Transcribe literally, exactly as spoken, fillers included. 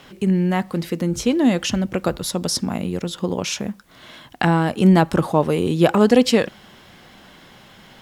І не конфіденційною, якщо, наприклад, особа сама її розголошує і не приховує її. Але, до речі,